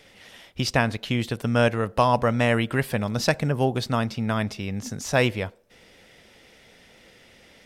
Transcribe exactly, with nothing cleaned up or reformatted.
He stands accused of the murder of Barbara Mary Griffin on the second of August nineteen ninety in St Saviour.